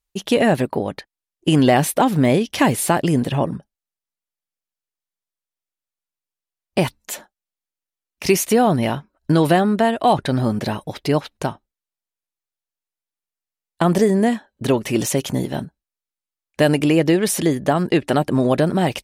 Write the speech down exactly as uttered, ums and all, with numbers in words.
Icke övergård. Inläst av mig, Kajsa Linderholm. ett. Christiania, november artonhundraåttioåtta. Andrine drog till sig kniven. Den gled ur slidan utan att Mården märkte